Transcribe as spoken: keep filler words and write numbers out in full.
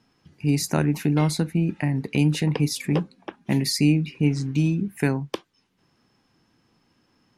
He studied philosophy and ancient history and received his D Phil.